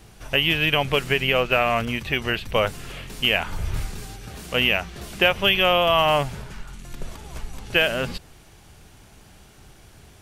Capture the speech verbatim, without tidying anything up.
I usually don't put videos out on YouTubers, but yeah. But yeah, definitely go. Uh, de